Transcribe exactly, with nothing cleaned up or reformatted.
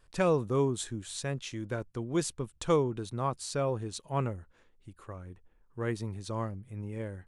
"Tell those who sent you that the wisp of tow does not sell his honor," he cried, raising his arm in the air.